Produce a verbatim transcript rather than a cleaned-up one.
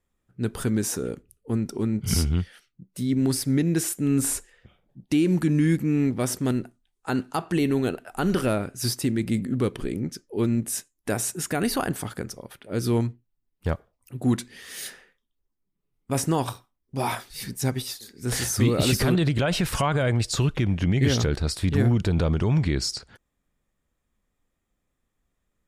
eine Prämisse und, und mhm. die muss mindestens dem genügen, was man an Ablehnungen anderer Systeme gegenüberbringt. Und das ist gar nicht so einfach ganz oft. Also, ja. Gut. Was noch? Boah, jetzt habe ich, das ist so. Wie, alles ich kann so dir die gleiche Frage eigentlich zurückgeben, die du mir ja. gestellt hast, wie ja. du denn damit umgehst.